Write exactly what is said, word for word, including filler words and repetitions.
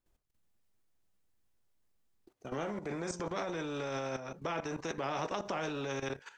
تمام. بالنسبة بقى لل بعد انت بقى هتقطع ال-